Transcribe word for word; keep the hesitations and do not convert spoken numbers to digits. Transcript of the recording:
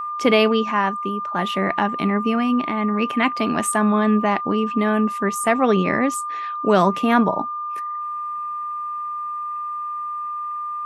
Today, we have the pleasure of interviewing and reconnecting with someone that we've known for several years, Will Campbell.